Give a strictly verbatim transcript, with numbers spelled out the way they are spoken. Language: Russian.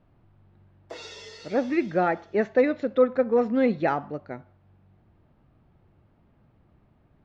Раздвигать, и остается только глазное яблоко.